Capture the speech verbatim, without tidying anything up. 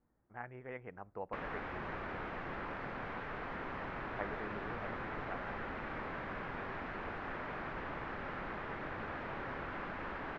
หน้านี้ก็ยังเห็นทำตัวปกติใครจะไปรู้ใครจะไปรู้